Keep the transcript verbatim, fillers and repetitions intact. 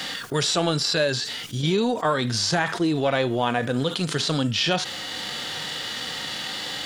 where someone says, you are exactly what I want. I've been looking for someone just